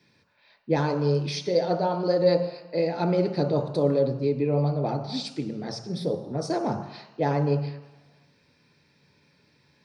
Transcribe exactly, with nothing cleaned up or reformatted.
Yani, işte, adamları, eee, Amerika Doktorları diye bir romanı vardır. Hiç bilinmez, kimse okumaz ama yani